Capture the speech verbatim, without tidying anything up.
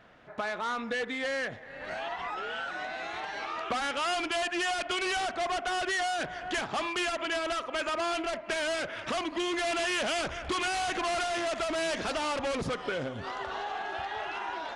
पैगाम दे दिए, पैगाम दे दिए, दुनिया को बता दिए कि हम भी अपने अलग में जबान रखते हैं, हम गूंगे नहीं हैं। तुम एक बोलेंगे तो हम एक हजार बोल सकते हैं।